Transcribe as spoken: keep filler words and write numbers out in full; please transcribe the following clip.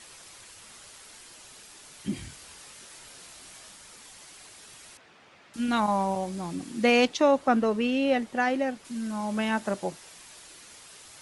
No, no, no. De hecho, cuando vi el tráiler no me atrapó.